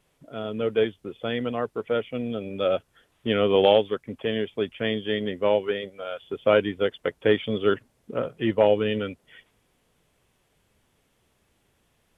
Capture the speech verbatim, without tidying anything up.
Uh, no day's the same in our profession, and uh, you know, the laws are continuously changing, evolving. Uh, society's expectations are uh, evolving, and